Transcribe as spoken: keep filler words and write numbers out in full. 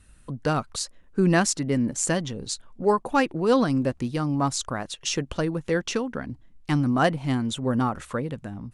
Ducks, who nested in the sedges, were quite willing that the young muskrats should play with their children, and the mud hens were not afraid of them.